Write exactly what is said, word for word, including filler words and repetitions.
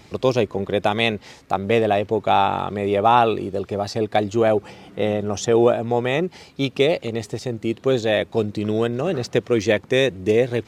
Tortosa i concretament també de l'època medieval i del que va ser el call jueu en el seu moment i que en aquest sentit pues, eh, continuen no, en aquest projecte de